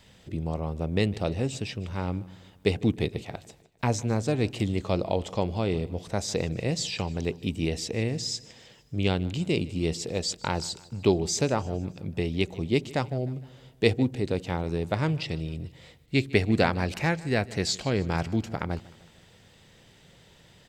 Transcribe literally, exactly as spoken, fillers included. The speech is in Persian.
بیماران و منتال هلثشون هم بهبود پیدا کرد. از نظر کلینیکال آوتکام های مختص ام اس شامل ای دی اس اس، میانگین ای دی اس اس از دو سه دهم به یک و یک دهم بهبود پیدا کرده و همچنین یک بهبود عملکردی در تست های مربوط به عمل